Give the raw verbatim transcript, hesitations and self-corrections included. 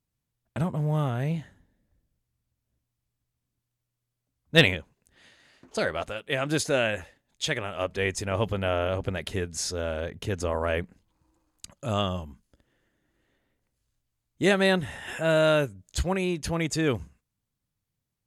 I don't know why. Anywho, sorry about that. Yeah, I'm just uh, checking on updates. You know, hoping uh, hoping that kid's uh, kid's all right. Um. Yeah, man. Uh, twenty twenty-two.